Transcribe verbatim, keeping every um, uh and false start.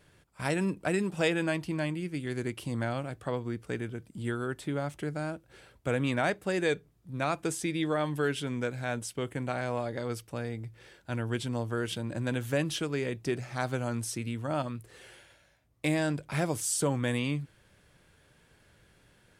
I didn't I didn't play it in nineteen ninety, the year that it came out. I probably played it a year or two after that. But I mean, I played it not the C D ROM version that had spoken dialogue. I was playing an original version. And then eventually I did have it on C D ROM. And I have so many